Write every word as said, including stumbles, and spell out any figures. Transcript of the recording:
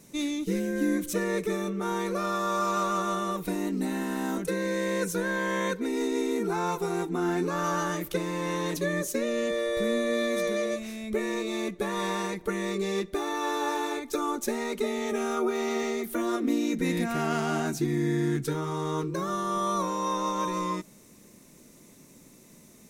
You've taken my love and now desert me, love of my life, can't you see? Please bring, bring it back, bring it back, don't take it away from me, because you don't know